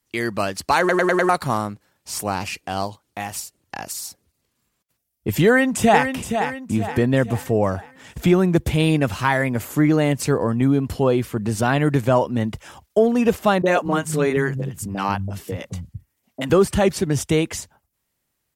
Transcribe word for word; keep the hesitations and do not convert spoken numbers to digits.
earbuds by dot com slash L S S. If you're in tech, you're in tech you've tech, been there tech, before. Tech. Feeling the pain of hiring a freelancer or new employee for designer development only to find out months later that it's not a fit. And those types of mistakes